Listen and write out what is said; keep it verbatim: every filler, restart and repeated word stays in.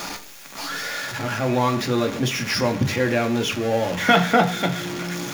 How long till like Mister Trump tear down this wall?